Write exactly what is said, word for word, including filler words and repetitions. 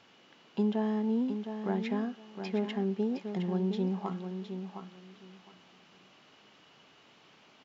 Indrayani, Raja, Thio Chan Bee, and Wen Jinhua.